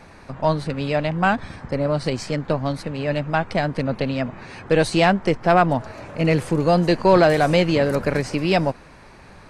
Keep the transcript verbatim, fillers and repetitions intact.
once millones más, tenemos seiscientos once millones más que antes no teníamos. Pero si antes estábamos en el furgón de cola de la media de lo que recibíamos